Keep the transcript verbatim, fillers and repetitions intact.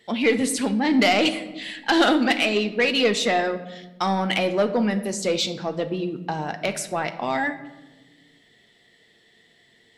I'll hear this till Monday, um, a radio show on a local Memphis station called W X Y R.